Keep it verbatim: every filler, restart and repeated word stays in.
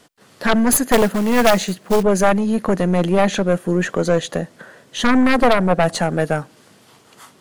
تماس تلفنی رشیدپور با زنی که کد ملی‌اش را به فروش گذاشته. شام ندارم به بچم بدم.